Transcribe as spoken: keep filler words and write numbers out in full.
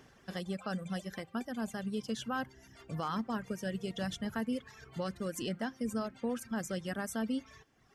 تغییر کانون‌های خدمت رضوی کشور و برگزاری جشن قدیر با توزیع ده هزار پرس غذای رضوی